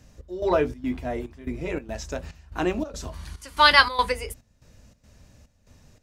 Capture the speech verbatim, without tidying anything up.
all over the U K, including here in Leicester and in Worksop. To find out more, visit